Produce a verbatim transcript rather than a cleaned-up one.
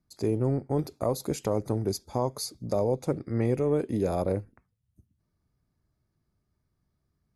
Ausdehnung und Ausgestaltung des Parks dauerten mehrere Jahre.